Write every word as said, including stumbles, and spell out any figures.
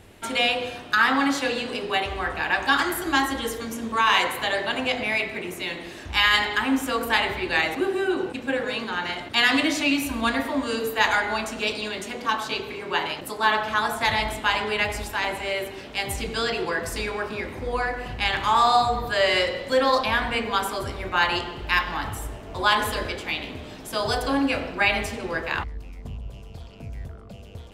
Today, I want to show you a wedding workout. I've gotten some messages from some brides that are going to get married pretty soon, and I'm so excited for you guys. Woohoo! You put a ring on it. And I'm going to show you some wonderful moves that are going to get you in tip-top shape for your wedding. It's a lot of calisthenics, body weight exercises, and stability work. So you're working your core and all the little and big muscles in your body at once. A lot of circuit training. So let's go ahead and get right into the workout.